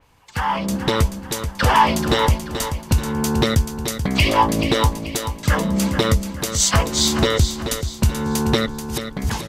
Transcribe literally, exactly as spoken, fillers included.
drei, vier, fünf, sechs,